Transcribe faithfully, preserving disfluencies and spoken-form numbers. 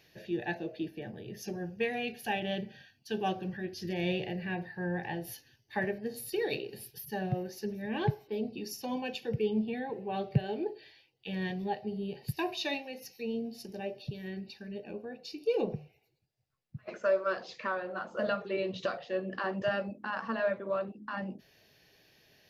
a few F O P families. So we're very excited to welcome her today and have her as part of this series. So Samira, thank you so much for being here. Welcome. And let me stop sharing my screen so that I can turn it over to you. Thanks so much, Karen. That's a lovely introduction. And um, uh, hello, everyone. And